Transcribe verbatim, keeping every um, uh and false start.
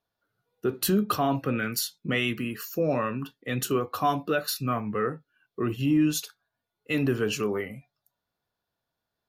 The two components may be formed into a complex number or used individually.